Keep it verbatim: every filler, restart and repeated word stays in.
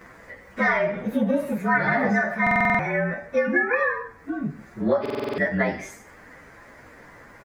So, you see, this is one I was not found. What is it that makes